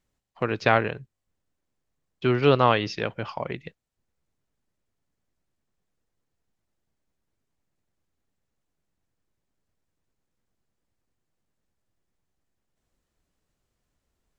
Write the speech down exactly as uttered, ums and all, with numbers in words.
或者家人，就热闹一些会好一点。